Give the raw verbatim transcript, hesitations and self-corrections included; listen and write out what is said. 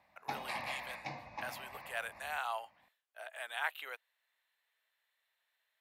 really, even as we look at it now, uh, an accurate